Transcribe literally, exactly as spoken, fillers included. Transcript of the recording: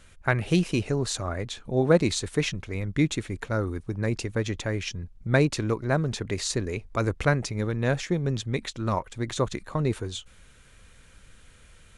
and heathy hillsides, already sufficiently and beautifully clothed with native vegetation, made to look lamentably silly by the planting of a nurseryman's mixed lot of exotic conifers.